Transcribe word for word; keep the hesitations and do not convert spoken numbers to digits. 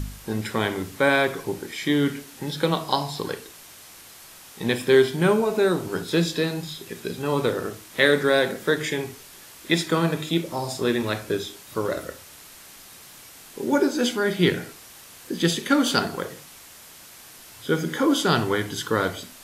then try and move back, overshoot, and it's going to oscillate. And if there's no other resistance, if there's no other air drag or friction, it's going to keep oscillating like this forever. But what is this right here? It's just a cosine wave. So if the cosine wave describes